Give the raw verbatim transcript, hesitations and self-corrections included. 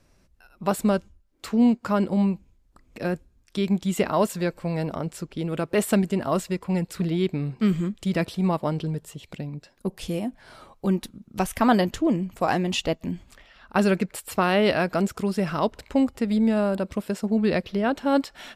was man tun kann, um äh, gegen diese Auswirkungen anzugehen oder besser mit den Auswirkungen zu leben, mhm. die der Klimawandel mit sich bringt. Okay. Und was kann man denn tun, vor allem in Städten? Also da gibt es zwei äh, ganz große Hauptpunkte, wie mir der Professor Hubel erklärt hat.